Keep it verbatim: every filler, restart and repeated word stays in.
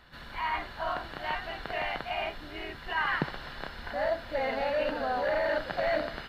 En onze butter is nu klaar. De keuring wordt